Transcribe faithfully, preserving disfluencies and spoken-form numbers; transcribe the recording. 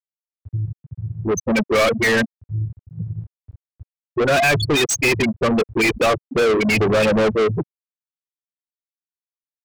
listening to out here. We're not actually escaping from the police officer. We need to run him over.